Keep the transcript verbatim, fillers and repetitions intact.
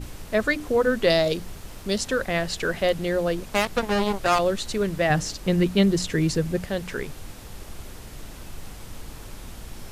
Every quarter day, Mister Astor had nearly half a million dollars to invest in the industries of the country.